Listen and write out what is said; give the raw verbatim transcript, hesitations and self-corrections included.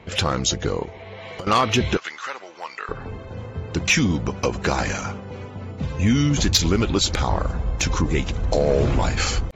Times ago, an object of incredible wonder, the cube of Gaia, used its limitless power to create all life.